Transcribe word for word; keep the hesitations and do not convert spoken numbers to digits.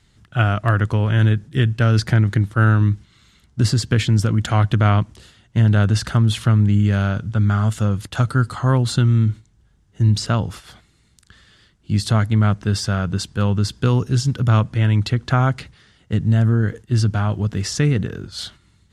uh, article, and it, it does kind of confirm the suspicions that we talked about. And uh, this comes from the uh, the mouth of Tucker Carlson himself. He's talking about this uh, this bill. This bill isn't about banning TikTok. It never is about what they say it is.